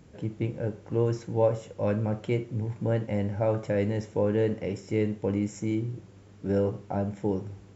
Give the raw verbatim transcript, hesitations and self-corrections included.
keeping a close watch on market movement and how China's foreign exchange policy will unfold